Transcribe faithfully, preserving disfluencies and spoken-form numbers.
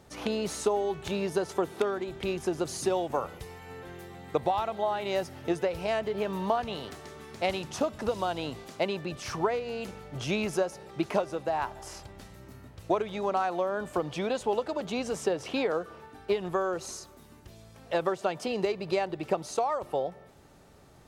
He sold Jesus for thirty pieces of silver. The bottom line is, is they handed him money, and he took the money, and he betrayed Jesus because of that. What do you and I learn from Judas? Well, look at what Jesus says here in verse, uh, verse nineteen. They began to become sorrowful,